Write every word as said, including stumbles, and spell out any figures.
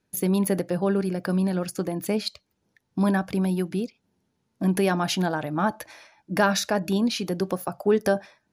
semințe de pe holurile căminelor studențești, mâna primei iubiri, întâia mașină la remat, gașca din și de după facultă,